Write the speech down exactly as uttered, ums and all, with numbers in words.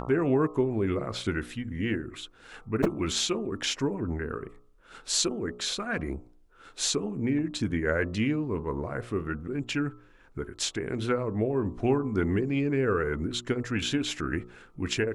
Their work only lasted a few years, but it was so extraordinary, so exciting, so near to the ideal of a life of adventure that it stands out more important than many an era in this country's history which had